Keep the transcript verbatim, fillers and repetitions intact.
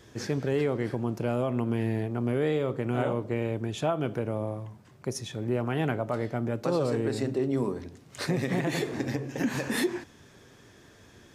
Siempre digo que como entrenador no me, no me veo, que no es algo que me llame, pero qué sé yo, el día de mañana capaz que cambia todo. Vas a ser y... presidente de Newell.